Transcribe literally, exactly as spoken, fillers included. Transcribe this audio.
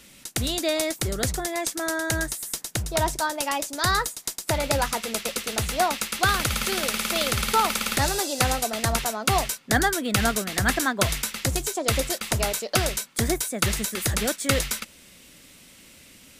みーです。よろしくお願いします。よろしくお願いします。それでは始めていきますよ。ワン、ツー、スリー、フォー。生麦、生米、生卵。生麦、生米、生卵。除雪車除雪作業中。除雪車除雪作業中。